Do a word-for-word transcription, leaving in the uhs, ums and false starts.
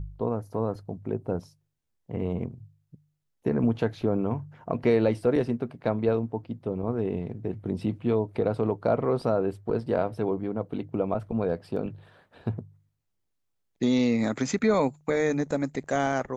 todas, todas completas. Eh, Tiene mucha acción, ¿no? Aunque la historia siento que ha cambiado un poquito, ¿no? De, del principio que era solo carros a después ya se volvió una película más como de acción. Sí, al principio fue netamente carros